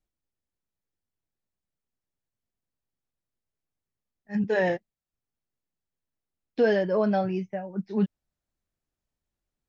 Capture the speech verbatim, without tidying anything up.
嗯，对，对对对，我能理解。我我